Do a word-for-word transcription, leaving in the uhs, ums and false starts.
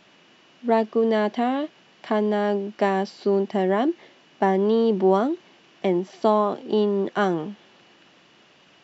Ragunathar Kanagasuntheram Bani Buang and Saw Ean Ang